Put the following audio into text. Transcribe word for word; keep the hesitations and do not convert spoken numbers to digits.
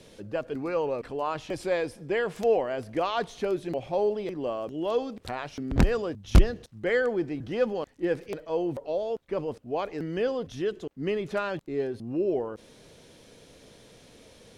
The death and will of Colossians says, therefore, as God's chosen holy love, clothe passion, milligent, bear with the give one, if in over all couple of what is milligent many times is war.